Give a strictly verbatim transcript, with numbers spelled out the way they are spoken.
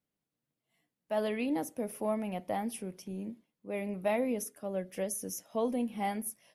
Ballerinas performing a dance routine, wearing various colored dresses, holding hands